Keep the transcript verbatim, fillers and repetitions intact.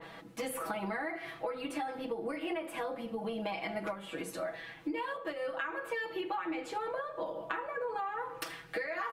disclaimer, or you telling people we're gonna tell people we met in the grocery store. No, boo, I'm gonna tell people I met you on Bumble. I'm not gonna lie, girl. I